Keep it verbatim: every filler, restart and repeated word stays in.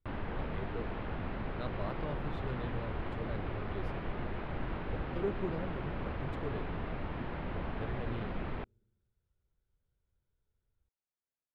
ఆ నీళ్ళు నా పాత ఆఫీస్‌లో నేను ఆ కూర్చోడానికి వదిలేశాను. ఒక్కరు కూడా నన్ను పట్టించుకోలేదు. ఒంటరినని